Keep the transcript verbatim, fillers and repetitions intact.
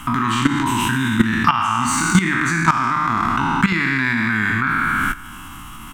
per lo sviluppo sostenibile A S I S, ieri ha presentato il rapporto P N R R